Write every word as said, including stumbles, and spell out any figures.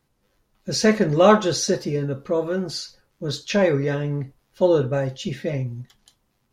The second largest city in the province was Chaoyang, followed by Chifeng.